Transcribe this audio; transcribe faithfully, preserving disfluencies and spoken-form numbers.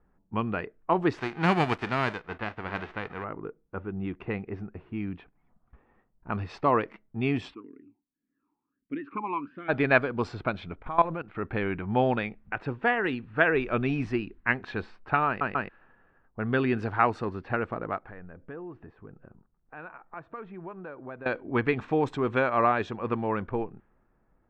Monday. Obviously, no one would deny that the death of a head of state and the arrival of a new king isn't a huge and historic news story. But it's come alongside the inevitable suspension of Parliament for a period of mourning at a very, very uneasy, anxious time when millions of households are terrified about paying their bills this winter. And I suppose you wonder whether we're being forced to avert our eyes from other more important